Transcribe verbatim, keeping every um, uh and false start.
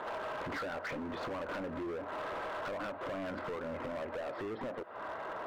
contraption. You just want to kind of do it. I don't have plans for it or anything like that. So you just have to